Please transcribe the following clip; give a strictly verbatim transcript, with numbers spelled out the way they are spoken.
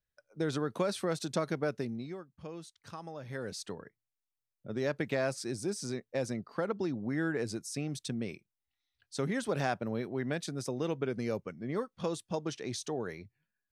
there's a request for us to talk about the New York Post Kamala Harris story. Uh, the Epic asks, is this as, as incredibly weird as it seems to me? So here's what happened. We, we mentioned this a little bit in the open. The New York Post published a story